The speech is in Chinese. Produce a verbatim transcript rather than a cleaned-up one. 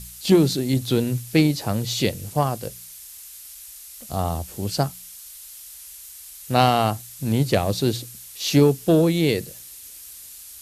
就是一尊非常显化的啊菩萨。那你假如是修般若的，